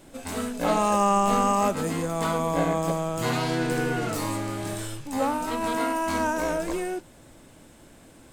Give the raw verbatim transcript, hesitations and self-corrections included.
of yours. Why